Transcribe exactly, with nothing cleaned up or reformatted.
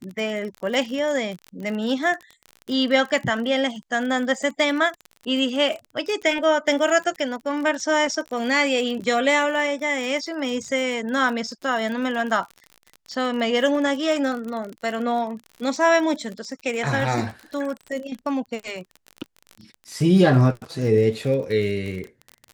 del colegio de, de mi hija y veo que también les están dando ese tema y dije, oye, tengo, tengo rato que no converso de eso con nadie y yo le hablo a ella de eso y me dice, no, a mí eso todavía no me lo han dado. So, me dieron una guía y no, no, pero no, no sabe mucho, entonces quería saber si Ajá. tú tenías como que, Sí, a nosotros, eh, de hecho, eh,